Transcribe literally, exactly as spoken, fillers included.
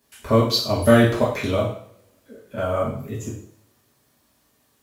Pubs are very popular. Um, it's a